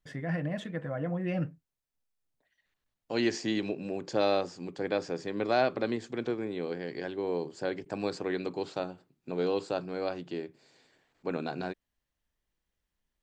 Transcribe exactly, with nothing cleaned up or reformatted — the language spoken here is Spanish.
Sigas en eso y que te vaya muy bien. Oye, sí, mu- muchas, muchas gracias. Sí, en verdad, para mí es súper entretenido. Es, es algo, saber que estamos desarrollando cosas novedosas, nuevas y que, bueno, na- nadie